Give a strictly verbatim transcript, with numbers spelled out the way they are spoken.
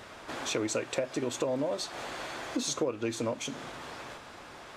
shall we say, tactical style knives, this is quite a decent option.